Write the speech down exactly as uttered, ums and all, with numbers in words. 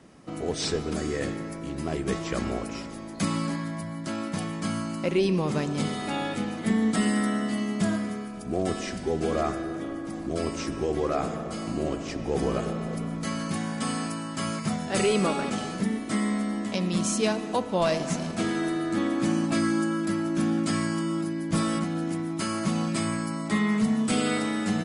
Posebna je i najveća moć. Rimovanje. Moć govora, moć govora, moć govora. Rimovanje. Emisija o poeziji.